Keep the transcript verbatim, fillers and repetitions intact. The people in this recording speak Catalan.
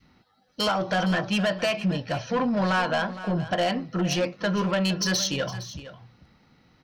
L'alternativa tècnica formulada comprèn projecte d'urbanització.